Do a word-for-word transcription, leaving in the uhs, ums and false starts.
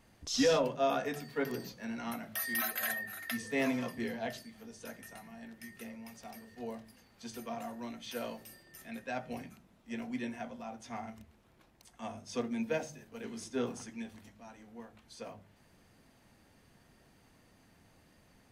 Yo, uh, it's a privilege and an honor to uh, be standing up here, actually for the second time. I interviewed Game one time before, just about our run of show, and at that point, you know, we didn't have a lot of time uh, sort of invested, but it was still a significant body of work. So